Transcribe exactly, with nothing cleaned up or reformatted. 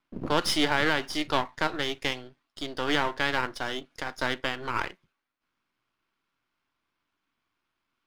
嗰次喺荔枝角吉利徑見到有雞蛋仔格仔餅賣。